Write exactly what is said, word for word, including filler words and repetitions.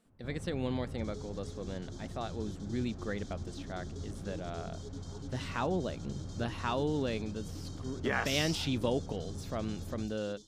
If I could say one more thing about Goldust Woman, I thought what was really great about this track is that uh, the howling, the howling, the, yes. the banshee vocals from from the